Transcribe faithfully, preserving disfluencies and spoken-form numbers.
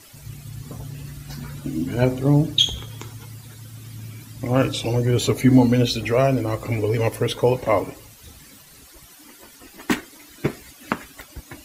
Bathroom. Alright, so I'm going to give this a few more minutes to dry, and then I'll come relieve my first coat of poly.